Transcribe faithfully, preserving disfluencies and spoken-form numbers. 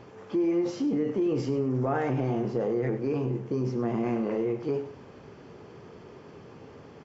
Can you see the things in my hands here, okay? The things in my hand here, okay?